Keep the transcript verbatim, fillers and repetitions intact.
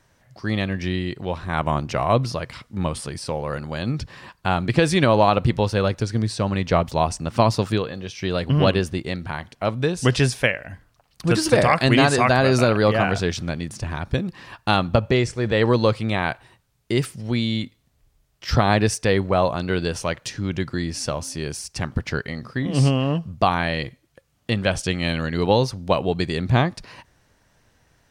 green energy will have on jobs, like mostly solar and wind, um, because, you know, a lot of people say like there's gonna be so many jobs lost in the fossil fuel industry, like mm. what is the impact of this, which is fair which to, is fair talk, and that is, that is that. a real yeah. conversation that needs to happen, um, but basically they were looking at if we try to stay well under this like two degrees Celsius temperature increase mm-hmm. by investing in renewables, what will be the impact?